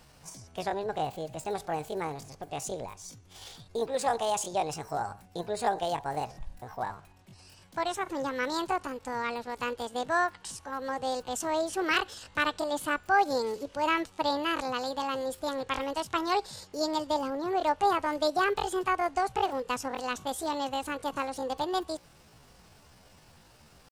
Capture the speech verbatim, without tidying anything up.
que es lo mismo que decir que estemos por encima de nuestras propias siglas, incluso aunque haya sillones en juego, incluso aunque haya poder en juego. Por eso hace un llamamiento tanto a los votantes de Vox como del P S O E y Sumar para que les apoyen y puedan frenar la ley de la amnistía en el Parlamento Español y en el de la Unión Europea, donde ya han presentado dos preguntas sobre las cesiones de Sánchez a los independentistas.